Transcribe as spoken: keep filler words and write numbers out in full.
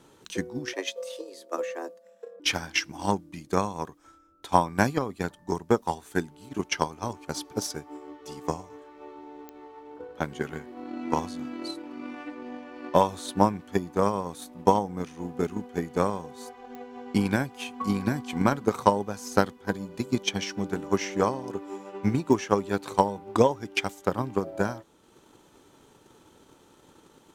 که گوشش تیز باشد، چشمها بیدار، تا نیاید گربه غافلگیر و چالاک از پس دیوار. پنجره باز است، آسمان پیداست، بام روبرو پیداست. اینک اینک مرد خواب از سر پریده چشم و دل هوشیار می گشاید خوابگاه کفتران را در.